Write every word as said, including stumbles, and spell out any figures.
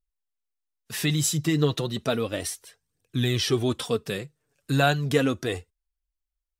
Félicité n'entendit pas le reste. Les chevaux trottaient, l'âne galopait.